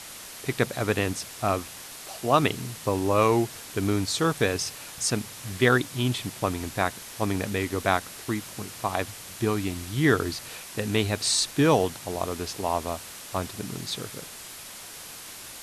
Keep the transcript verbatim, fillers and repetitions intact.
picked up evidence of plumbing below the moon's surface, some very ancient plumbing, in fact, plumbing that may go back three point five billion years, that may have spilled a lot of this lava onto the moon's surface.